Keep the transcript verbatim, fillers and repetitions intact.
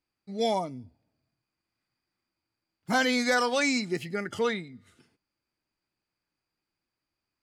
one. Honey, you got to leave if you're going to cleave.